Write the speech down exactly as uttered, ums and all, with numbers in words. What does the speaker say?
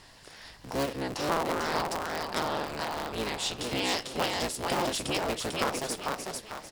gluten intolerant, um, you know, she can't, like, this, like, she can't be processed processed